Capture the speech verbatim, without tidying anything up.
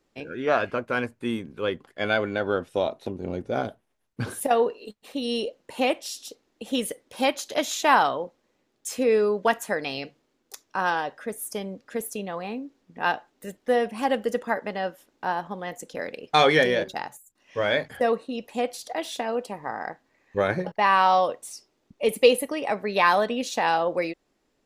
Yeah, Duck Dynasty, like, and I would never have thought something like that. So he pitched, he's pitched a show to what's her name? Uh, Kristen, Christy Noang, uh, the, the head of the Department of uh, Homeland Security, Oh yeah, yeah. D H S. Right. So he pitched a show to her Right. about, it's basically a reality show where you